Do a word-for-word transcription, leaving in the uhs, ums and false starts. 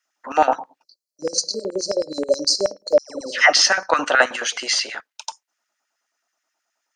Amor mostra l'ús de la violència com una defensa contra la injustícia.